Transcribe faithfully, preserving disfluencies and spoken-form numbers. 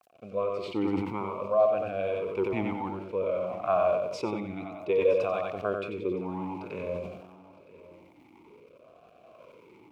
and loads of stories come out of Robinhood with their payment order flow, uh, selling that data to like the virtues of the world, and